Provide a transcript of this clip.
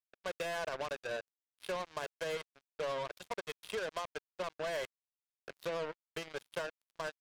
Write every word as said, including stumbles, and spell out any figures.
my dad. I wanted to show him my faith, and so I just wanted to cheer him up in some way. And so, being the smart,